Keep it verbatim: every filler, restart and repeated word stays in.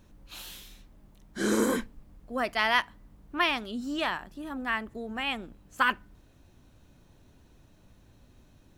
กูหายใจละแม่งไอ้เหี้ยที่ทำงานกูแม่งสัตว์